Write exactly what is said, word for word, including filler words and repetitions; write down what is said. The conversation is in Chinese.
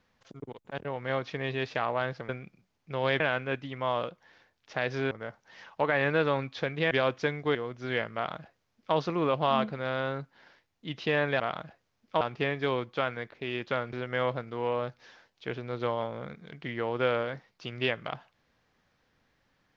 是我，但是我没有去那些峡湾什么的，挪威天然的地貌才是的。我感觉那种纯天比较珍贵油资源吧。奥斯陆的话，可嗯，能一天两两天就转的可以转，就是没有很多就是那种旅游的景点吧。